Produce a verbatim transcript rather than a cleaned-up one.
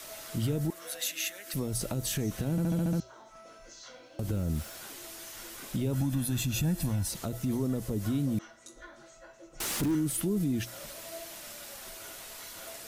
Я буду защищать вас от шайтана. Я буду защищать вас от его нападений при условии, что